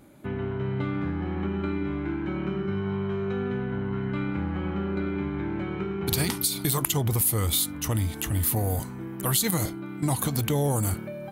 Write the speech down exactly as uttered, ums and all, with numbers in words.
The date is October the first, twenty twenty-four. I receive a knock at the door and a